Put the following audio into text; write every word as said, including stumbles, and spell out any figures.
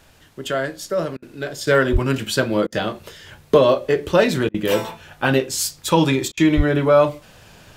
which I still haven't necessarily one hundred percent worked out, but it plays really good and it's holding its tuning really well.